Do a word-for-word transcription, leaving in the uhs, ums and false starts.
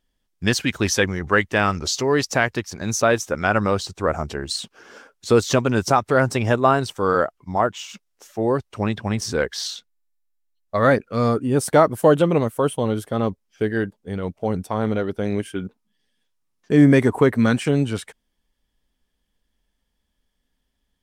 In this weekly segment, we break down the stories, tactics, and insights that matter most to threat hunters. So let's jump into the top threat hunting headlines for March fourth, twenty twenty-six. All right. Uh, yeah, Scott, before I jump into my first one, I just kind of figured, you know, point in time and everything, we should maybe make a quick mention. Just